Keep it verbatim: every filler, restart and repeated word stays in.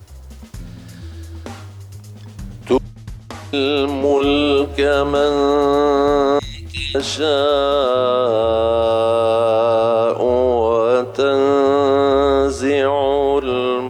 الملك من تشاء وتنزع الملك